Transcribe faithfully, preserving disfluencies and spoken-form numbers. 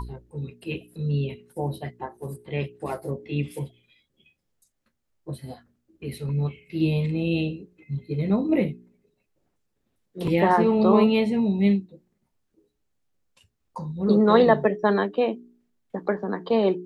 O sea, como es que mi esposa está con tres, cuatro tipos. O sea, eso no tiene, no tiene nombre. ¿Qué hace uno en Exacto. ese momento? ¿Cómo Y lo no, y la toma? persona que, las personas que él